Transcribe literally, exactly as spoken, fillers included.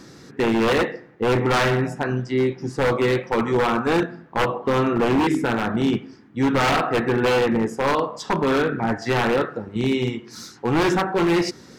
그때에 에브라임 산지 구석에 거류하는 어떤 레위 사람이 유다 베들레헴에서 첩을 맞이하였더니 오늘 사건의